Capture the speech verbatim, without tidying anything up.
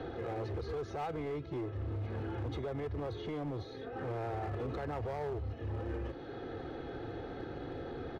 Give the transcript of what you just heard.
As pessoas sabem aí que antigamente nós tínhamos uh, um carnaval